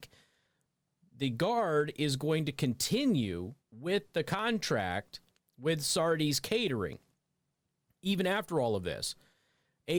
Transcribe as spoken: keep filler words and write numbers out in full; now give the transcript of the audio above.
the guard is going to continue with the contract with Sardi's Catering, even after all of this.